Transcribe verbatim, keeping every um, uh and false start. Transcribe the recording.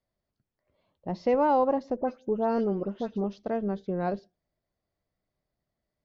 La seva obra ha estat exposada en nombroses mostres nacionals,